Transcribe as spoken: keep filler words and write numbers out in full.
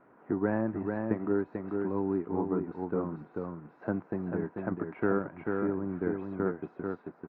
He ran his ran fingers, fingers slowly over the stones, stones, sensing their temperature and feeling their surfaces.